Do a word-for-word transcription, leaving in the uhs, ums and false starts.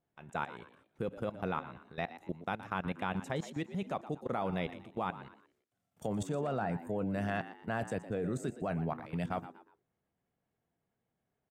อันใจเพื่อเพิ่มพลังและภูมิต้านทานในการใช้ชีวิตให้กับพวกเราในทุกวันผมเชื่อว่าหลายคนนะฮะน่าจะเคยรู้สึกหวั่นไหวนะครับ